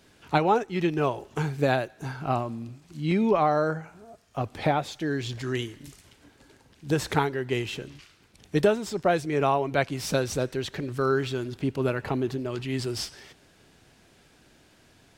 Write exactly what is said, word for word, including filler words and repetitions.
I want you to know that um, you are a pastor's dream, this congregation. It doesn't surprise me at all when Becky says that there's conversions, people that are coming to know Jesus.